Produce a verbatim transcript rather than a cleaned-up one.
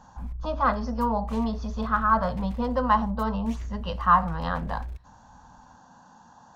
经常就是跟我闺蜜嘻嘻哈哈的，每天都买很多零食给她怎么样的。